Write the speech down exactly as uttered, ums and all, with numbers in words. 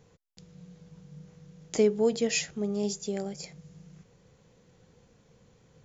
ты можешь мне сделать